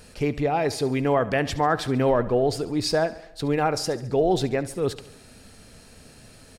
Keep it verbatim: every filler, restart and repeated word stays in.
K P Is, so we know our benchmarks, we know our goals that we set, so we know how to set goals against those